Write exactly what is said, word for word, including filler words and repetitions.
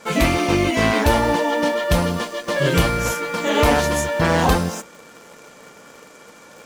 Links, rechts, hops.